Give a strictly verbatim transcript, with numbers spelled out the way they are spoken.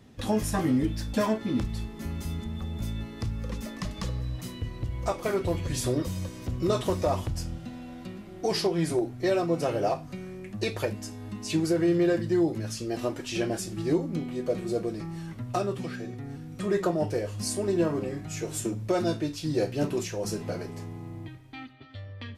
trente-cinq minutes, quarante minutes. Après le temps de cuisson, notre tarte au chorizo et à la mozzarella est prête. Si vous avez aimé la vidéo, merci de mettre un petit j'aime à cette vidéo. N'oubliez pas de vous abonner à notre chaîne. Tous les commentaires sont les bienvenus. Sur ce, bon appétit et à bientôt sur Recettes Pavettes.